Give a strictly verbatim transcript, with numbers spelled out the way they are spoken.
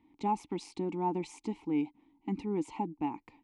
Jasper stood rather stiffly and threw his head back.